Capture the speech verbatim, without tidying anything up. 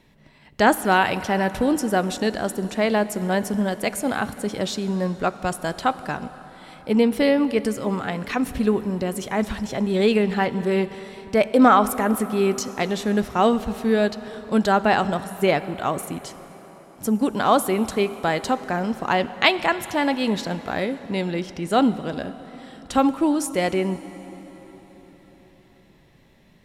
Das war ein kleiner Tonzusammenschnitt aus dem Trailer zum neunzehnhundertsechsundachtzig erschienenen Blockbuster Top Gun. In dem Film geht es um einen Kampfpiloten, der sich einfach nicht an die Regeln halten will, der immer aufs Ganze geht, eine schöne Frau verführt und dabei auch noch sehr gut aussieht. Zum guten Aussehen trägt bei Top Gun vor allem ein ganz kleiner Gegenstand bei, nämlich die Sonnenbrille. Tom Cruise, der den